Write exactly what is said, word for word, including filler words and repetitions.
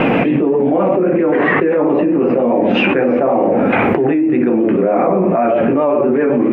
Isto mostra que é uma situação de suspensão política muito grave. Acho que nós devemos